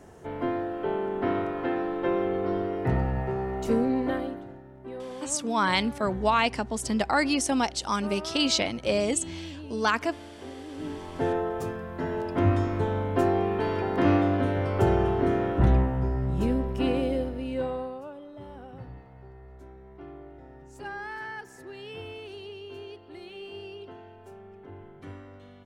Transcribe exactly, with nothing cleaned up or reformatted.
Last one for why couples tend to argue so much on vacation is lack of you give your love so sweetly.